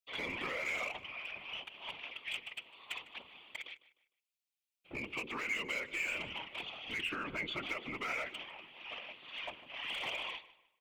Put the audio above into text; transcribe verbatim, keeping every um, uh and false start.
Send that out. And put the radio back in. Make sure everything's hooked up in the back.